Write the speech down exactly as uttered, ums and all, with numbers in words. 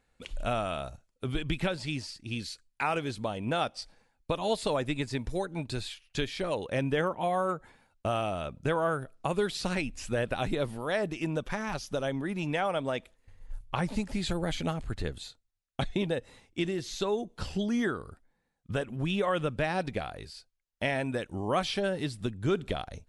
uh, because he's he's out of his mind nuts. But also, I think it's important to to show, and there are uh, there are other sites that I have read in the past that I'm reading now, and I'm like, I think these are Russian operatives. I mean, it is so clear that we are the bad guys and that Russia is the good guy.